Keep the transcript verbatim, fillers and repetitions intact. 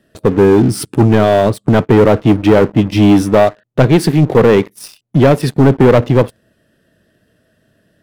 de spunea, spunea peiorativ J R P Gs, dar dacă e să fim corecți, ea ți spune peiorativ